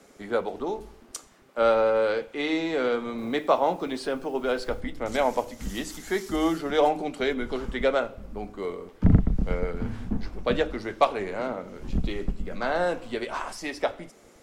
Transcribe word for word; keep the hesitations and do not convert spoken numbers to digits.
Je vivais à Bordeaux. Euh, et euh, mes parents connaissaient un peu Robert Escarpite, ma mère en particulier, ce qui fait que je l'ai rencontré, mais quand j'étais gamin. Donc, euh, euh, je ne peux pas dire que je vais parler. Hein. J'étais petit gamin, puis il y avait « Ah, c'est Escarpite !»